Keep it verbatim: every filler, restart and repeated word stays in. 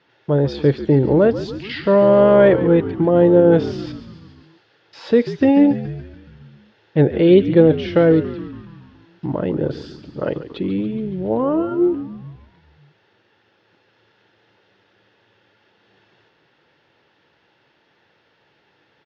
minus fifteen. Let's try with minus sixteen. And eight, gonna try with minus ninety-one.